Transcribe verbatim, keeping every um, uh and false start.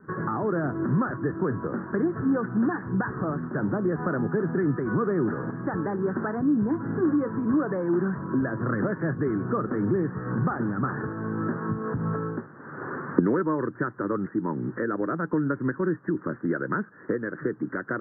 Ahora, más descuentos. Precios más bajos. Sandalias para mujer, treinta y nueve euros. Sandalias para niña, diecinueve euros. Las rebajas del Corte Inglés van a más. Nueva horchata Don Simón, elaborada con las mejores chufas y además energética.